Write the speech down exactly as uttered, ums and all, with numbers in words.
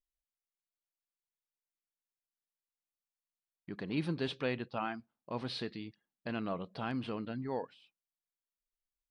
You can even display the time of a city in another time zone than yours.